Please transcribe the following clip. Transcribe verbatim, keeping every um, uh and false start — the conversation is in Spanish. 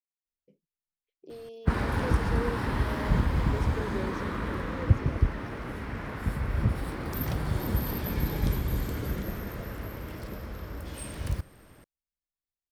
¿Y qué sucedió como después de eso en la universidad?